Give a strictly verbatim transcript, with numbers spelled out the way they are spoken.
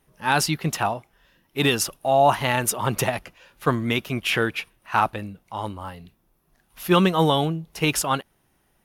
As you can tell, it is all hands on deck for making church happen online. Filming alone takes on